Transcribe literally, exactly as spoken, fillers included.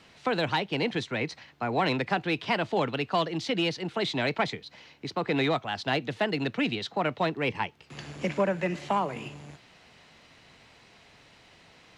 further hike in interest rates by warning the country can't afford what he called insidious inflationary pressures. He spoke in New York last night defending the previous quarter-point rate hike. It would have been folly